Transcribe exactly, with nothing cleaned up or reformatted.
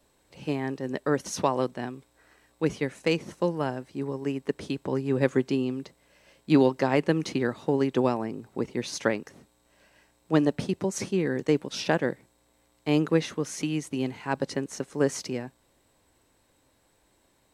hand, and the earth swallowed them. With your faithful love, you will lead the people you have redeemed. You will guide them to your holy dwelling with your strength. When the peoples hear, they will shudder. Anguish will seize the inhabitants of Philistia.